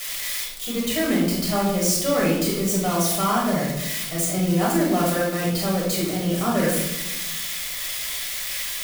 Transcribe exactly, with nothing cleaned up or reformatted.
He determined to tell his story to Isabel's father, as any other lover might tell it to any other,